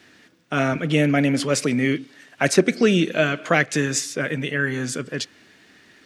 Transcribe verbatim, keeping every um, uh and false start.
Um, again, my name is Wesley Newt. I typically uh, practice uh, in the areas of education.